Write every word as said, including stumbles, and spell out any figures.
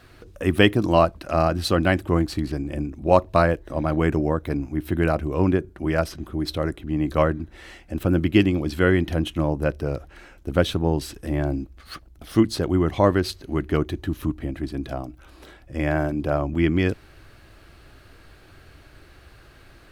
a vacant lot. Uh, this is our ninth growing season, and walked by it on my way to work, and we figured out who owned it. We asked them, could we start a community garden? And from the beginning, it was very intentional that the, the vegetables and f- fruits that we would harvest would go to two food pantries in town. And uh, we immediately